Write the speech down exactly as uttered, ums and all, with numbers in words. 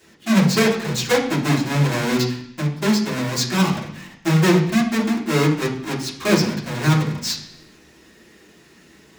He himself constructed these luminaries and placed them in the sky, and then peopled the earth with its present inhabitants.